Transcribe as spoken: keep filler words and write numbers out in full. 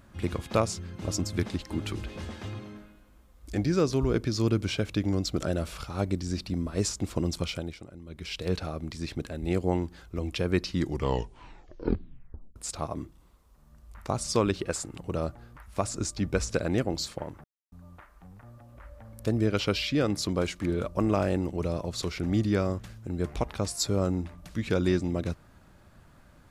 Blick auf das, was uns wirklich gut tut. In dieser Solo-Episode beschäftigen wir uns mit einer Frage, die sich die meisten von uns wahrscheinlich schon einmal gestellt haben, die sich mit Ernährung, Longevity oder haben. Was soll ich essen oder was ist die beste Ernährungsform? Wenn wir recherchieren, zum Beispiel online oder auf Social Media, wenn wir Podcasts hören, Bücher lesen, Magazine,